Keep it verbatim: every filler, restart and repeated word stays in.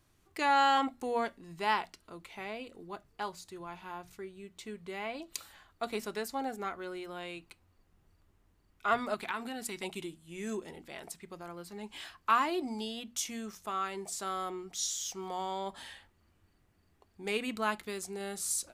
welcome for that. Okay, what else do I have for you today? Okay, so this one is not really like, I'm okay, I'm gonna say thank you to you in advance, the people that are listening. I need to find some small, maybe black business,